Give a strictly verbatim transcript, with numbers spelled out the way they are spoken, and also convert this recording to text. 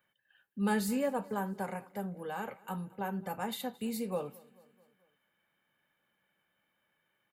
Masia de planta rectangular amb planta baixa, pis i golf.